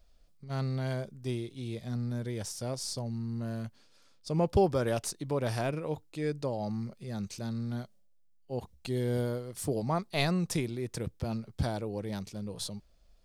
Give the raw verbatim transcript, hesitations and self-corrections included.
Men det är en resa som, som har påbörjats i både herr och dam egentligen. Och får man en till i truppen per år egentligen då som